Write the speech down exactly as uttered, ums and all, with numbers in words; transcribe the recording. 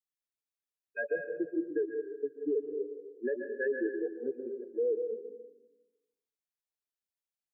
La densité populative chrétienne, l'Allemagne est en majoritairement